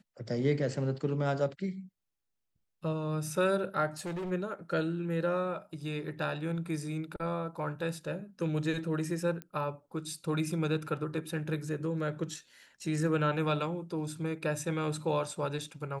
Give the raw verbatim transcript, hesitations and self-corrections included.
बताइए कैसे मदद करूं मैं आज आपकी। अ, सर एक्चुअली में ना कल मेरा ये इटालियन क्यूजीन का कॉन्टेस्ट है, तो मुझे थोड़ी सी सर आप कुछ थोड़ी सी मदद कर दो, टिप्स एंड ट्रिक्स दे दो। मैं कुछ चीज़ें बनाने वाला हूँ, तो उसमें कैसे मैं उसको और स्वादिष्ट बनाऊँ।